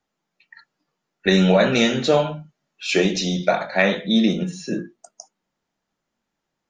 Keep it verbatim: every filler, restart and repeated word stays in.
领完年终，随即打开一零四